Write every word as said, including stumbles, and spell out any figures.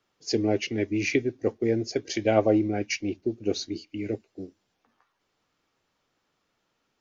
Tvůrci mléčné výživy pro kojence přidávají mléčný tuk do svých výrobků.